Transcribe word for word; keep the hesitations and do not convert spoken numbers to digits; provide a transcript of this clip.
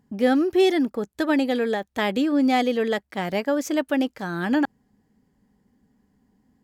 ഗംഭീരൻ കൊത്തുപണികളുള്ള തടി ഊഞ്ഞാലിൽ ഉള്ള കരകൗശലപ്പണി കാണണം.